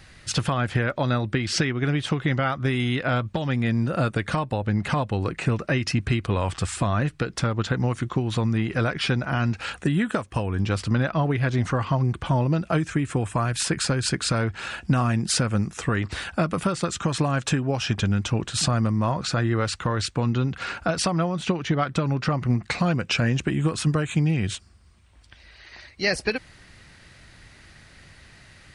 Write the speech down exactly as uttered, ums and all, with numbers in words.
to five here on L B C. We're going to be talking about the uh, bombing in uh, the car bomb in Kabul that killed eighty people after five. But uh, we'll take more of your calls on the election and the YouGov poll in just a minute. Are we heading for a hung parliament? oh three four five six oh six oh nine seven three. Uh, but first, let's cross live to Washington and talk to Simon Marks, our U S correspondent. Uh, Simon, I want to talk to you about Donald Trump and climate change, but you've got some breaking news. Yes, bit of